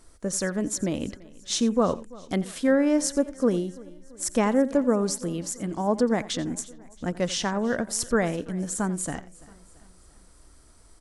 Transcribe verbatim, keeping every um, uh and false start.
the servant's maid. She woke, and furious with glee, scattered the rose leaves in all directions, like a shower of spray in the sunset.